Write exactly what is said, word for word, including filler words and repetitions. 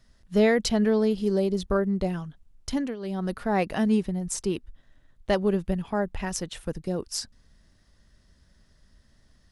There tenderly he laid his burden down, tenderly on the crag uneven and steep, that would have been hard passage for the goats.